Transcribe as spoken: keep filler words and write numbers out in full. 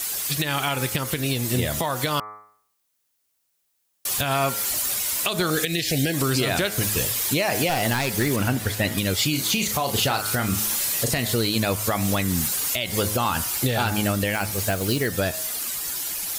He's now out of the company and, and yeah. far gone. Uh, other initial members yeah. of Judgment Day. Yeah, yeah, and I agree one hundred percent. You know, she's she's called the shots from essentially, you know, from when Edge was gone. Yeah. Um, you know, and they're not supposed to have a leader, but